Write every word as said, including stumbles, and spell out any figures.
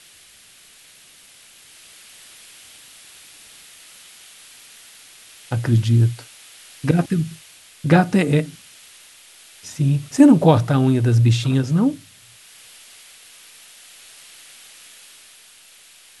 Acredito. Gato, gato é, é- sim. Você não corta a unha das bichinhas, não?